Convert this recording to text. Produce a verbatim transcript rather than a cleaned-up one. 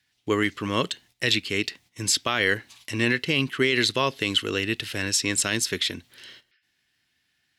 where we promote, educate, inspire, and entertain creators of all things related to fantasy and science fiction.